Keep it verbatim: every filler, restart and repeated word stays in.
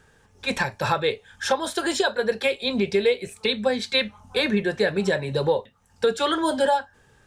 কি থাকতে হবে সমস্ত কিছু আপনাদেরকে ইন ডিটেলে স্টেপ বাই স্টেপ এই ভিডিওতে আমি জানিয়ে দেব। তো চলুন বন্ধুরা